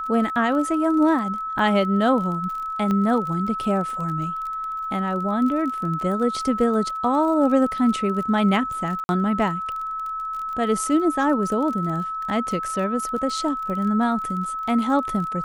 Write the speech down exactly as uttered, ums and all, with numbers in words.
When I was a young lad, I had no home and no one to care for me, and I wandered from village to village all over the country with my knapsack on my back. But as soon as I was old enough, I took service with a shepherd in the mountains and helped him for